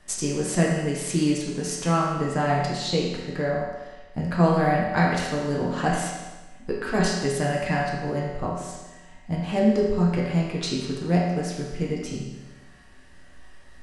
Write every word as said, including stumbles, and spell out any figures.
Steve was suddenly seized with a strong desire to shake the girl and call her an artful little huss, but crushed this unaccountable impulse and hemmed a pocket handkerchief with reckless rapidity.